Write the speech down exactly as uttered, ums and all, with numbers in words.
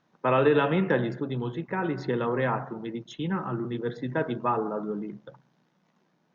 Parallelamente agli studi musicali si è laureato in medicina all'Università di Valladolid.